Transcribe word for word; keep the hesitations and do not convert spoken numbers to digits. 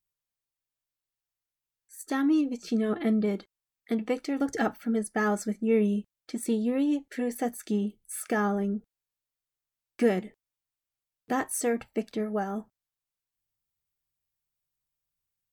Stami Vicino ended, and Victor looked up from his bows with Yuri to see Yuri Prusetsky scowling. Good. That served Victor well.